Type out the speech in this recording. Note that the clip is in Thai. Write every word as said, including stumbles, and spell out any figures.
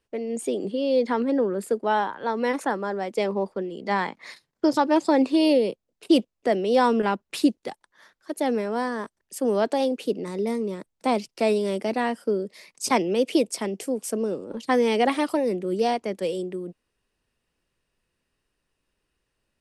เป็นสิ่งที่ทำให้หนูรู้สึกว่า เราไม่สามารถไว้ใจคนคนนี้ได้ คือเขาเป็นคนที่ผิดแต่ไม่ยอมรับผิดอะ เข้าใจไหมว่า สมมุติว่าตัวเองผิดนะเรื่องเนี้ย แต่จะยังไงก็ได้คือ ฉันไม่ผิดฉันถูกเสมอ ทำยังไงก็ได้ให้คนอื่นดูแย่แต่ตัวเองดู